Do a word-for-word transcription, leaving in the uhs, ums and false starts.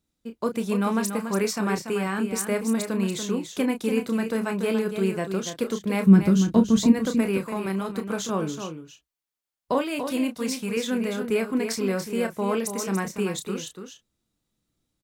Ότι γινόμαστε χωρίς αμαρτία αν πιστεύουμε στον Ιησού και να κηρύττουμε το Ευαγγέλιο του ύδατος και του Πνεύματος όπως είναι το περιεχόμενό του προς όλους. Όλοι εκείνοι που ισχυρίζονται ότι έχουν εξηλαιωθεί από όλες τις αμαρτίες τους,